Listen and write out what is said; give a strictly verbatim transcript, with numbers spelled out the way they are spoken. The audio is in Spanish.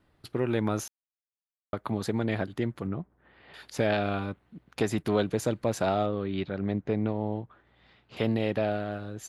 los problemas a cómo se maneja el tiempo, ¿no? O sea, que si tú vuelves al pasado y realmente no generas